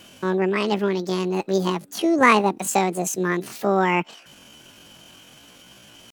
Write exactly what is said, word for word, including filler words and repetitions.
I'll remind everyone again that we have two live episodes this month for